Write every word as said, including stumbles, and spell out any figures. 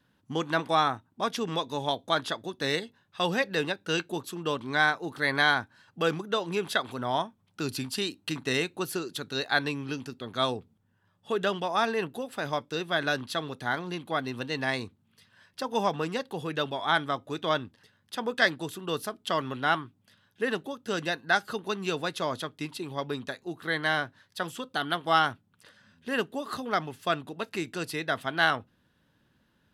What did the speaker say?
Một năm qua, bao trùm mọi cuộc họp quan trọng quốc tế, hầu hết đều nhắc tới cuộc xung đột Nga-Ukraine bởi mức độ nghiêm trọng của nó, từ chính trị, kinh tế, quân sự cho tới an ninh lương thực toàn cầu. Hội đồng Bảo an Liên Hợp Quốc phải họp tới vài lần trong một tháng liên quan đến vấn đề này. Trong cuộc họp mới nhất của Hội đồng Bảo an vào cuối tuần, trong bối cảnh cuộc xung đột sắp tròn một năm, Liên Hợp Quốc thừa nhận đã không có nhiều vai trò trong tiến trình hòa bình tại Ukraine trong suốt tám năm qua. Liên Hợp Quốc không là một phần của bất kỳ cơ chế đàm phán nào.